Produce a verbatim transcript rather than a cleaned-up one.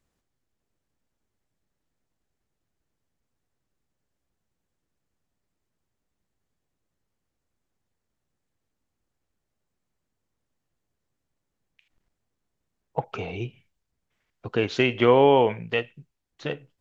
Ok, ok, sí, yo... de- sí,